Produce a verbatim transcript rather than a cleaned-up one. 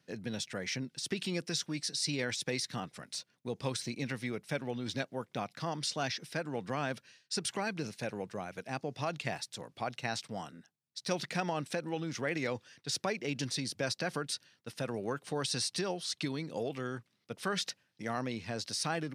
administration speaking at this week's Sierra Space Conference. We'll post the interview at federalnewsnetwork.com slash Federal Drive. Subscribe to the Federal Drive at Apple Podcasts or Podcast One. Still to come on Federal News Radio, despite agencies' best efforts, the federal workforce is still skewing older. But first, the Army has decided